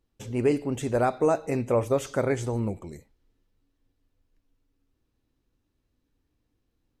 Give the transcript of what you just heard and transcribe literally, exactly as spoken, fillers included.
Desnivell considerable entre els dos carrers del nucli.